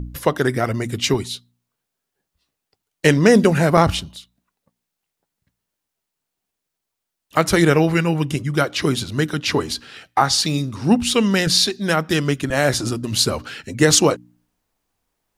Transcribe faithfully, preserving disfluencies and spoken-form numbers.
motherfucker, they got to make a choice. And men don't have options. I tell you that over and over again. You got choices. Make a choice. I seen groups of men sitting out there making asses of themselves. And guess what?